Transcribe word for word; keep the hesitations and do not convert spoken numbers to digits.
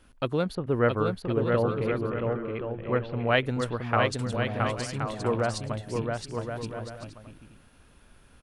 A glimpse of the river to a river gate, where some wagons were housed, seemed to arrest my feet.